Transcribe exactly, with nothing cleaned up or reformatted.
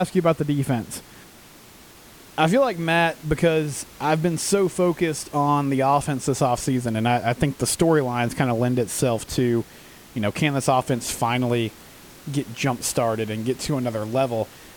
ask you about the defense. I feel like, Matt, because I've been so focused on the offense this offseason, and I, I think the storylines kind of lend itself to, you know, can this offense finally get jump-started and get to another level?